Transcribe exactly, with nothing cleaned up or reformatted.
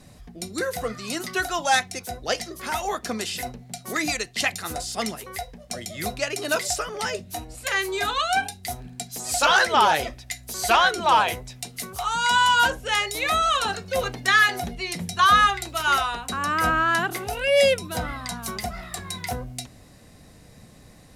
We're from the Intergalactic Light and Power Commission. We're here to check on the sunlight. Are you getting enough sunlight? Senor? Sunlight! Sunlight! Oh, senor! Tu danzi samba! Arriba!